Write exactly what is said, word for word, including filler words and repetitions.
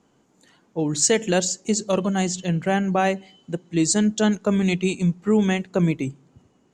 Old Settlers is organized and run by the Pleasanton Community Improvement Committee.